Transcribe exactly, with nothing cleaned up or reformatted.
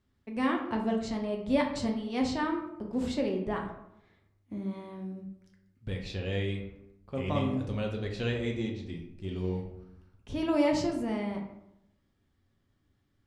רגע, אבל כשאני אגיע, כשאני אהיה שם, הגוף שלי ידע. בהקשרי, כל פעם, את אומרת זה בהקשרי איי די אייץ' די, כאילו... כאילו יש איזה...